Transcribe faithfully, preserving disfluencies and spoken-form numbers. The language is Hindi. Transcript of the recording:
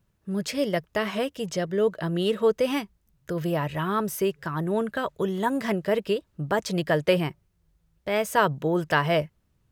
मुझे लगता है कि जब लोग अमीर होते हैं तो वे आराम से कानून का उल्लंघन करके बच निकलते हैं। पैसा बोलता है!